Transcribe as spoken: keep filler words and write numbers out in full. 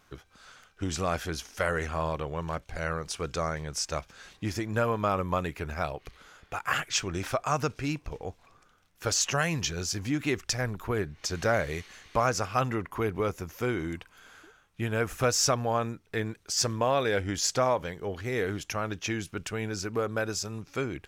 whose life is very hard, or when my parents were dying and stuff, you think no amount of money can help. But actually, for other people, for strangers, if you give ten quid today, buys a hundred quid worth of food, you know, for someone in Somalia who's starving, or here who's trying to choose between, as it were, medicine and food.